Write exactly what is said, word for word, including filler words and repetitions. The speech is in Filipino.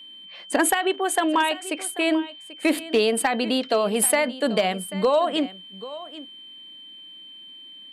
So, ang sabi po sa Mark sixteen fifteen, sabi dito, He said to them, Go in